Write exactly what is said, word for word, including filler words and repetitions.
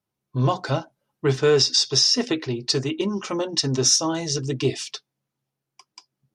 Mocha refers specifically to the increment in the size of the gift.